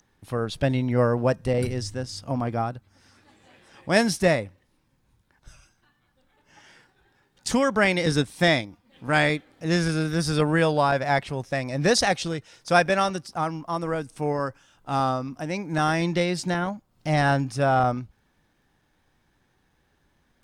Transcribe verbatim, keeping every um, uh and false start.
for spending your, what day is this? Oh, my God. Wednesday. Tour brain is a thing, right? This is a, this is a real live actual thing. And this actually, so I've been on the on, on the road for, um, I think, nine days now. And... Um,